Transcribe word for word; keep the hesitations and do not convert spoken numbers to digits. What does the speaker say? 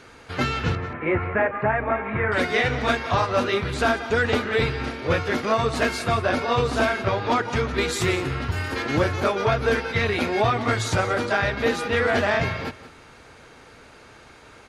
It's that time of year again when all the leaves are turning green. Winter clothes and snow that blows are no more to be seen. With the weather getting warmer, summertime is near at hand.